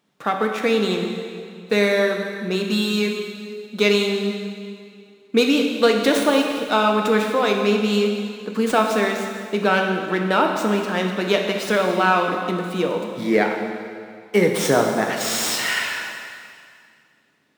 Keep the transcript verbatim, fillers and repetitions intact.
proper training. They're maybe getting, maybe like just like uh, with George Floyd, maybe the police officers, they've gotten written up so many times, but yet they're still allowed in the field. Yeah, it's a mess.